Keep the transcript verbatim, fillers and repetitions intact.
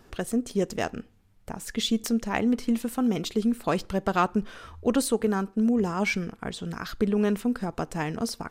präsentiert werden. Das geschieht zum Teil mit Hilfe von menschlichen Feuchtpräparaten oder sogenannten Moulagen, also Nachbildungen von Körperteilen aus Wachs.